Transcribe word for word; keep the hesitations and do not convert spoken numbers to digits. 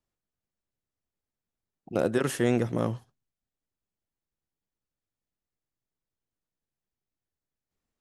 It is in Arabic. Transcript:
ما قدرش ينجح معاهم.